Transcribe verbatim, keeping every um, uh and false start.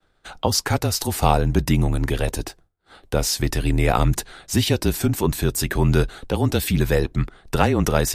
aus katastrophalen Bedingungen gerettet. Das Veterinäramt sicherte fünfundvierzig Hunde, darunter viele Welpen, dreiunddreißig